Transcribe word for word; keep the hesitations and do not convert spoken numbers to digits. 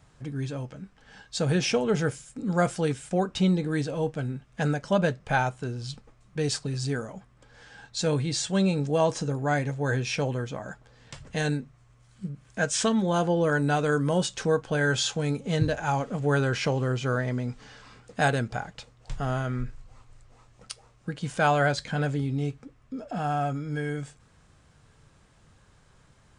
degrees open. So his shoulders are f roughly fourteen degrees open, and the clubhead path is basically zero. So he's swinging well to the right of where his shoulders are. And at some level or another, most tour players swing in to out of where their shoulders are aiming at impact. Um, Rickie Fowler has kind of a unique uh, move.